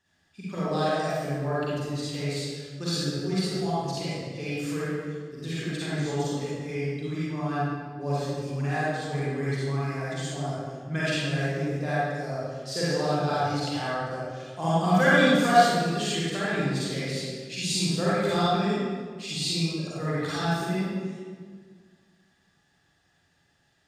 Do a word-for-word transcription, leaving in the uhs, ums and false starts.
He put a lot of effort and work into this case. Listen, the police department's getting paid for it. The district attorney's also getting paid. Duty Ron wasn't. He went out of his way to raise money. I just want to mention that. I think that uh, says a lot about his character. Um, I'm very impressed with the district attorney in this case. She seemed very competent. She seemed very confident.